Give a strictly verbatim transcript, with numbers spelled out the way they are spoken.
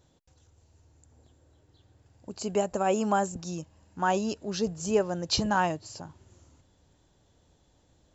у тебя твои мозги мои уже девы начинаются